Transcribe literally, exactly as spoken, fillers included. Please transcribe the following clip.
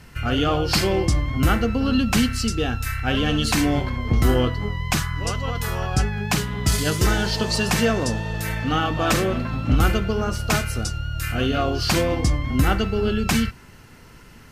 А я ушел, надо было любить тебя, а я не смог, вот. Вот-вот-вот. Я знаю, что все сделал, наоборот, надо было остаться, а я ушел, надо было любить.